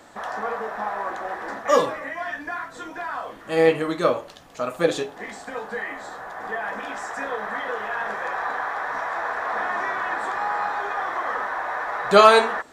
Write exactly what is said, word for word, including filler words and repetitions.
Oh. And here we go. Try to finish it. He's still dazed. Yeah, he's still really out of it. Done.